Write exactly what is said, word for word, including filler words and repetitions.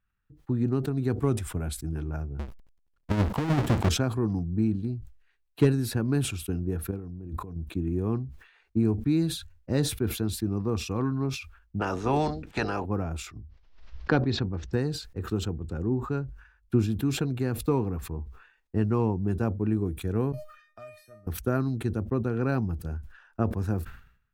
που γινόταν για πρώτη φορά στην Ελλάδα. Ο ακόμα του εικοσάχρονου Μπίλι κέρδισε αμέσως το ενδιαφέρον μερικών κυριών, οι οποίες έσπευσαν στην οδό Σόλωνος να δουν και να αγοράσουν. Κάποιες από αυτές, εκτός από τα ρούχα, του ζητούσαν και αυτόγραφο, ενώ μετά από λίγο καιρό άρχισαν να φτάνουν και τα πρώτα γράμματα από τα